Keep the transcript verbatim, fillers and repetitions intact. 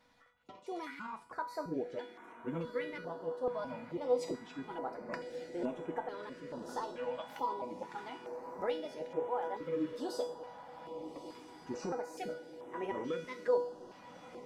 two and a half cups of water. We're going to bring that bottle to a bottom. You're going to scoop on the bottom. We're going to pick up the owner from the side, form of the corner. Bring this into oil and reduce it to sort of a simmer. And we're going to let that go.